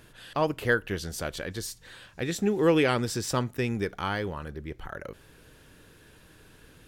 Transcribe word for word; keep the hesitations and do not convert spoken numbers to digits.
all the characters and such. I just, I just knew early on this is something that I wanted to be a part of.